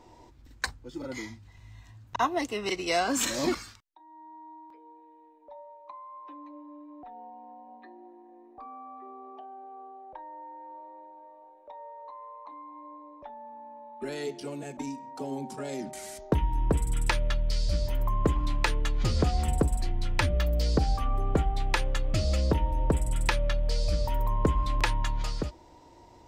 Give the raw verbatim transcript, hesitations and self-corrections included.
What you gotta do? I'm making videos. No? Rage on that beat, going crazy.